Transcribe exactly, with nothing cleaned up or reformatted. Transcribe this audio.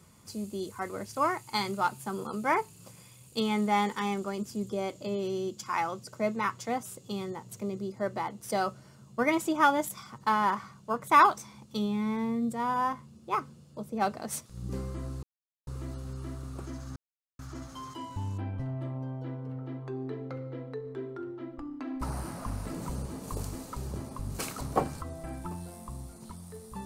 to the hardware store and bought some lumber. And then I am going to get a child's crib mattress, and that's going to be her bed. So we're going to see how this uh, works out, and uh, yeah, we'll see how it goes.